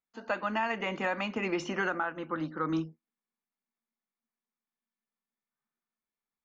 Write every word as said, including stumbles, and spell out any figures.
ottagonale ed è interamente rivestito da marmi policromi.